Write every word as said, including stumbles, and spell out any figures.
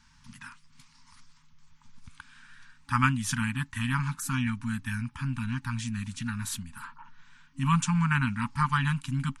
다만 이스라엘의 대량 학살 여부에 대한 판단을 당시 내리진 않았습니다. 이번 청문회는 라파 관련 긴급